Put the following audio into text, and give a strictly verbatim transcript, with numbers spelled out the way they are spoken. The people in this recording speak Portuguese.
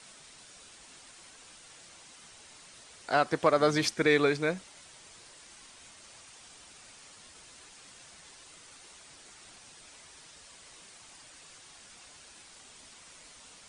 A temporada das estrelas, né?